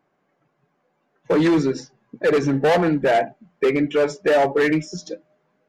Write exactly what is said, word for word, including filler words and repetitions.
For users, it is important that they can trust their operating system.